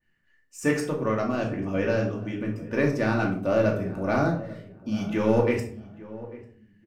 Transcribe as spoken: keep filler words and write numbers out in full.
Sexto programa de primavera del dos mil veintitrés, ya a la mitad de la temporada, y yo